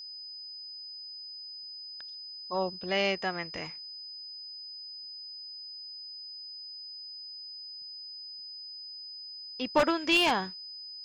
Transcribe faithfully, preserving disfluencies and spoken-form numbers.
Completamente. Y por un día.